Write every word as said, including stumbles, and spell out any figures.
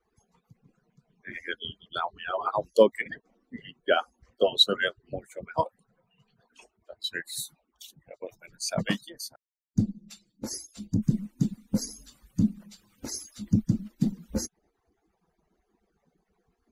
eh, la uña baja un toque y ya todo se ve mucho mejor. Entonces, ya puedes ver esa belleza.